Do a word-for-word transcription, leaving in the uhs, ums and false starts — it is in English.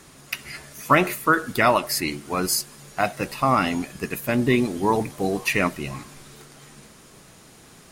Frankfurt Galaxy was at the time the defending World Bowl champion.